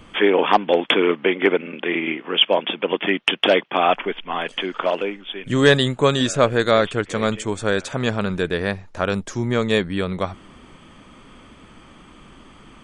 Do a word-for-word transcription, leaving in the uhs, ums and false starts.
feel humbled to have been given the responsibility to take part with my two colleagues. 유엔 인권이사회가 결정한 조사에 참여하는 데 대해 다른 두 명의 위원과